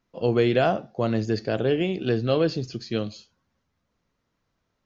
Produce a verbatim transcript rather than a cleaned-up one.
Obeirà quan es descarregui les noves instruccions.